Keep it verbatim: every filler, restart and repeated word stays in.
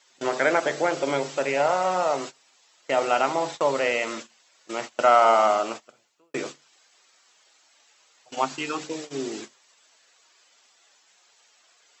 Macarena, te cuento, me gustaría que habláramos sobre nuestra, nuestros estudios. ¿Cómo ha sido tu,